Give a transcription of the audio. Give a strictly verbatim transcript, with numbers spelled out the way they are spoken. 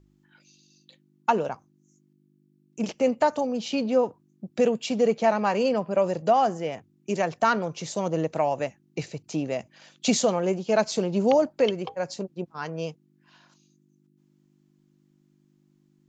Allora, il tentato omicidio per uccidere Chiara Marino per overdose, in realtà non ci sono delle prove effettive. Ci sono le dichiarazioni di Volpe e le dichiarazioni di Magni.